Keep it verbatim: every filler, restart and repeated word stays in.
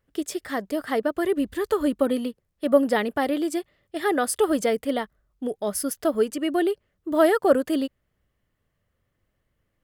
କିଛି ଖାଦ୍ୟ ଖାଇବା ପରେ ବିବ୍ରତ ହୋଇପଡ଼ିଲି ଏବଂ ଜାଣିପାରିଲି ଯେ ଏହା ନଷ୍ଟ ହୋଇଯାଇଥିଲା। ମୁଁ ଅସୁସ୍ଥ ହୋଇଯିବି ବୋଲି ଭୟ କରୁଥିଲି।